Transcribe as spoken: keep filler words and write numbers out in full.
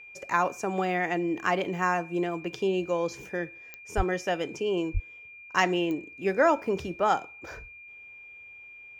out somewhere and I didn't have, you know, bikini goals for summer seventeen, I mean, your girl can keep up.